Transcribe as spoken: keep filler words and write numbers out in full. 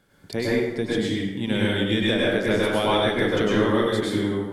take that you, you know, you did that because that's why they picked up Joe Rogan to